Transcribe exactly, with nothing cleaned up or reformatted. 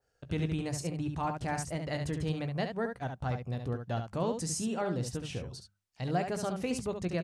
Pilipinas Indie Podcast and Entertainment Network at pipe network dot co to see our list of shows. And like us on Facebook to get